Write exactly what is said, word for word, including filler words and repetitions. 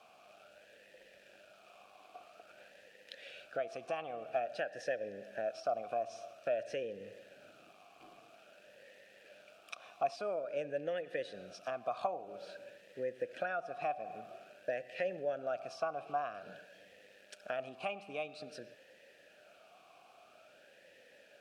Great, so Daniel uh, chapter seven, uh, starting at verse thirteen. I saw in the night visions, and behold, with the clouds of heaven, there came one like a son of man, and he came to the ancients of